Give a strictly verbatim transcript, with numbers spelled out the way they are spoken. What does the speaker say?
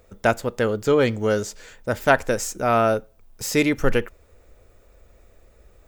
That's what they were doing, was the fact that uh, C D Projekt